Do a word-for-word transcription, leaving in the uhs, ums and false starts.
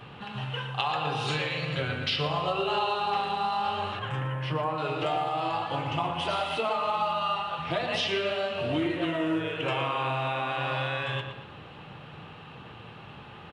Alle singen Tralala, Tralala und Tom Sasa, Händchen, Winner, die.